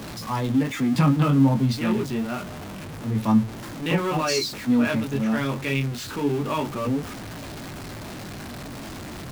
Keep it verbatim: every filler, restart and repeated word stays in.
I literally don't know the mobbies. Yeah, we'll do that. That'll be fun. Nearer, like, whatever the Trout game's called. Oh, God.